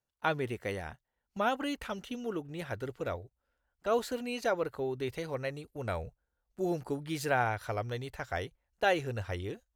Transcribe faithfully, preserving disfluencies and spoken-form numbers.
आमेरिकाया माब्रै थामथि मुलुगनि हादोरफोराव गावसोरनि जाबोरखौ दैथायहरनायनि उनाव बुहुमखौ गिज्रा खालामनायनि थाखाय दाय होनो हायो?